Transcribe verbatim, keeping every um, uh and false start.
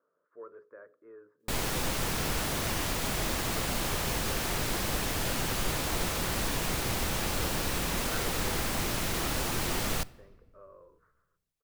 for this deck is... think of